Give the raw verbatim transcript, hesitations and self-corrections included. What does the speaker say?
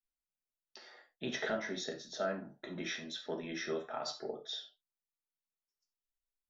Each country sets its own conditions for the issue of passports.